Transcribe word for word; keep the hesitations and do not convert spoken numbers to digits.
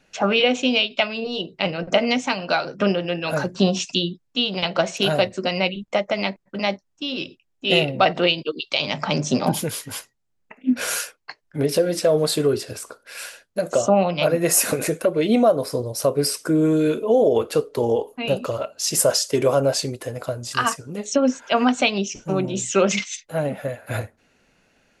喋らせないために、あの、旦那さんがどんどんどんどん課はい。金していって、なんか生はい。活が成り立たなくなって、で、バッえドエンドみたいな感じの。え。めちゃめちゃ面白いじゃないですか。なんか、そうね。あれですよね。多分今のそのサブスクをちょっとはい。なんか示唆してる話みたいな感じであ、すよね。そう、まさにそうです、うん。そうです。はいはいはい。